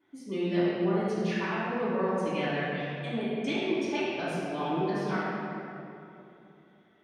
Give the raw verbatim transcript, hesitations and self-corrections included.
Knew that we wanted to travel the world together, and it didn't take us long to start